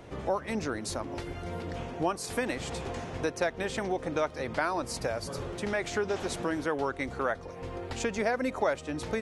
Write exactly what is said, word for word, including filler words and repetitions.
or injuring someone. Once finished, the technician will conduct a balance test to make sure that the springs are working correctly. Should you have any questions, please